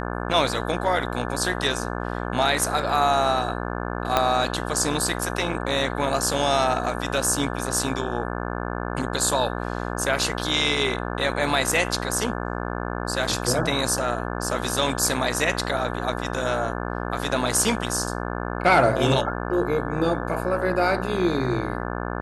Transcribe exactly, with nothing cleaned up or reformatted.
Não, isso eu concordo, com, com certeza. Mas a, a, a- tipo assim, eu não sei o que você tem é, com relação à, à vida simples assim do, do pessoal. Você acha que é, é mais ética assim? Você O acha que que você é? tem essa, essa visão de ser mais ética, a, vi- a vida, a vida mais simples? Cara, Ou eu não? acho, eu, não, pra falar a verdade,